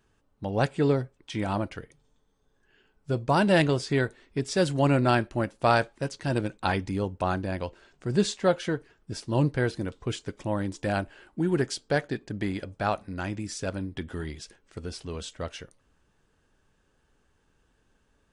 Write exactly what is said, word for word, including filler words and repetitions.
Molecular geometry. The bond angles here, it says one oh nine point five. That's kind of an ideal bond angle. For this structure, this lone pair is going to push the chlorines down. We would expect it to be about ninety-seven degrees for this Lewis structure.